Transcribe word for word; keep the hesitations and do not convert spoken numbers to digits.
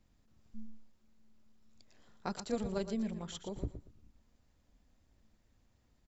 актер владимир машков